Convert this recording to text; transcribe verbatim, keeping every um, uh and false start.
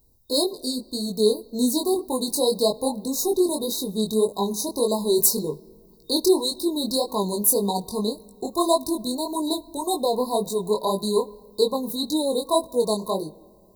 NEP day নিজেদের পরিচয় জ্ঞাপক দুশোটিরও বেশি ভিডিওর অংশ তোলা হয়েছিল। এটি উইকিমিডিয়া কমন্সের মাধ্যমে উপলব্ধ বিনামূল্যে পুনঃব্যবহারযোগ্য অডিও এবং ভিডিও রেকর্ড প্রদান করে।